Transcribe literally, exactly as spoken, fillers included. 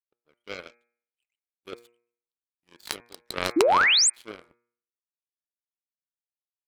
like that. Listen, you simply drop that two.